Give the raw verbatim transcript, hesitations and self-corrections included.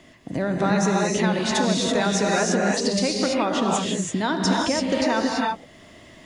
They're advising the county's two hundred thousand residents to take precautions not to get the tap